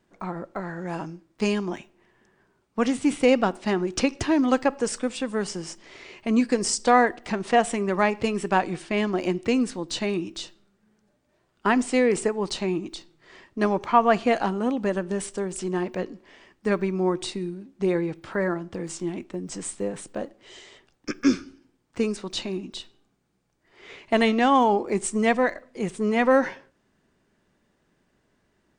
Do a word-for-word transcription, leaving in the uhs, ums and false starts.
our, our um, family. What does he say about the family? Take time to look up the scripture verses, and you can start confessing the right things about your family, and things will change. I'm serious, it will change. Now, we'll probably hit a little bit of this Thursday night, but there'll be more to the area of prayer on Thursday night than just this. But things will change. And I know it's never, it's never